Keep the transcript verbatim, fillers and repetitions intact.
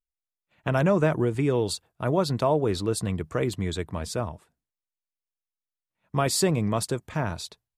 And I know that reveals I wasn't always listening to praise music myself. My singing must have passed,